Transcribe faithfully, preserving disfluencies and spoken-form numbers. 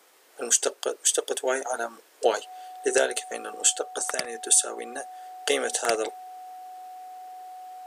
المشتقة مشتقة واي على واي، لذلك فإن المشتقة الثانية تساوي أن قيمة هذا